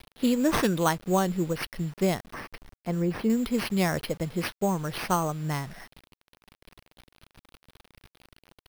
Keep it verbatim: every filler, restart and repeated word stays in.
He listened like one who was convinced, and resumed his narrative in his former solemn manner.